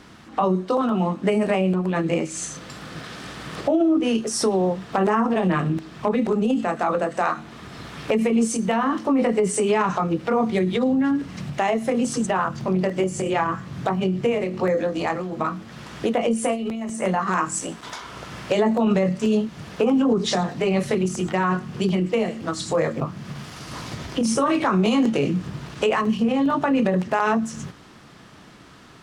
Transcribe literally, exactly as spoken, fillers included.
autónomo del reino holandés. Onde su palavra não, como bonita estava tá. É felicidade como eu desejar para mi próprio Yuna, tá é felicidade como eu desejar para o inteiro pueblo de Aruba. E tá é seis meses ela hace. Ela convertiu em luta de felicidade de gente nos pueblos. Históricamente, o anhelo para a liberdade